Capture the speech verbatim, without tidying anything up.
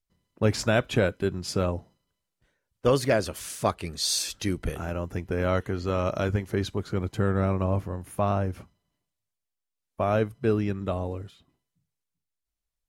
Like Snapchat didn't sell. Those guys are fucking stupid. I don't think they are because uh, I think Facebook's going to turn around and offer them five. Five billion dollars.